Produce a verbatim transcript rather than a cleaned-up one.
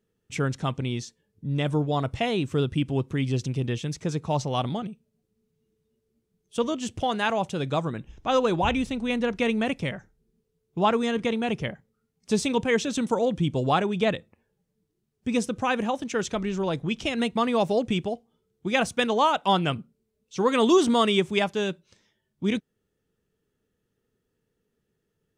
insurance companies never want to pay for the people with pre-existing conditions because it costs a lot of money. So they'll just pawn that off to the government. By the way, why do you think we ended up getting Medicare? Why do we end up getting Medicare? It's a single-payer system for old people. Why do we get it? Because the private health insurance companies were like, we can't make money off old people. We got to spend a lot on them. So we're going to lose money if we have to... We do